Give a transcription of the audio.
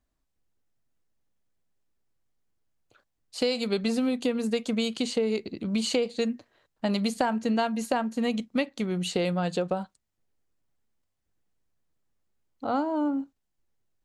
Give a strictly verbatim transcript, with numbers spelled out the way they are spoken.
Şey gibi bizim ülkemizdeki bir iki şey bir şehrin hani bir semtinden bir semtine gitmek gibi bir şey mi acaba? Aa,